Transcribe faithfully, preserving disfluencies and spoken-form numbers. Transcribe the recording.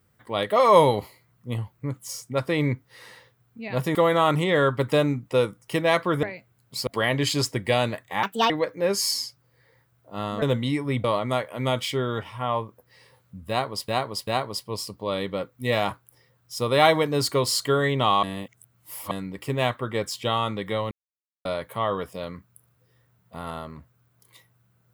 like, oh, you know, it's nothing, yeah. nothing going on here. But then the kidnapper right. so brandishes the gun at the eyewitness, um, and immediately, oh, I'm not, I'm not sure how that was, that was, that was supposed to play, but yeah. So the eyewitness goes scurrying off, and the kidnapper gets John to go in the car with him. Um,